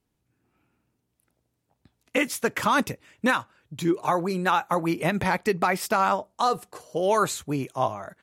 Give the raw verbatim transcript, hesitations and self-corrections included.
It's the content. Now, do are we not, are we impacted by style? Of course we are.